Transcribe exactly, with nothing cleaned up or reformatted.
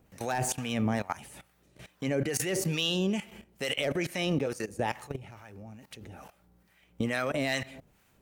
blessed me in my life. You know, does this mean that everything goes exactly how I want it to go? You know, and